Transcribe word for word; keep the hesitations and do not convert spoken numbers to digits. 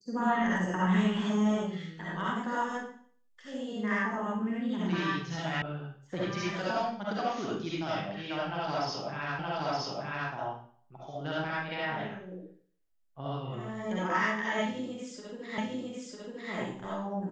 ที่ว่ามันอาจจะต้องแห้ง ๆ แต่ว่ามันก็คลีนนะ เพราะว่ามันไม่มีน้คำมัน ลีนใช่ไหมเออแต่จริงๆมันก็ต้องมันก็ต้องฝืนกินหน่อยนะพี่เนาะถ้าเราจะเอาสุขภาพถ้าเราจะเอาสุขภาพเนาะมันคงเลือกมากไม่ได้ถูอ่ะก เออใช่ แต่ว่าอะไรที่ดีที่สุดก็คือไข่ต้ม